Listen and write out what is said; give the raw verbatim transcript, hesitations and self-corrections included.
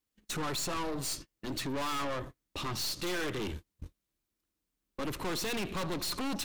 to ourselves and to our posterity. But of course, any public school